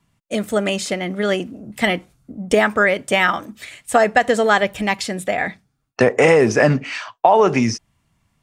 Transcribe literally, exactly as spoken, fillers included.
inflammation and really kind of damper it down. So I bet there's a lot of connections there. There is. And all of these